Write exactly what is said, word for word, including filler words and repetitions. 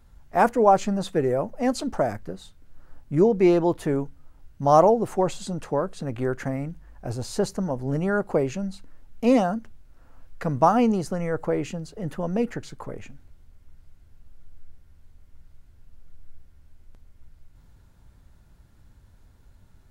After watching this video and some practice, you'll be able to model the forces and torques in a gear train as a system of linear equations and combine these linear equations into a matrix equation.